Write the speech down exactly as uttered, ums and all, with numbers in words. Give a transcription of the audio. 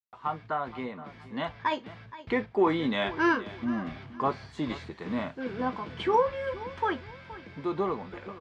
ハンターゲームですね。はい。結構いいね。うん。うん。がっちりしててね。うん、なんか恐竜っぽい。ドドラゴンだよ。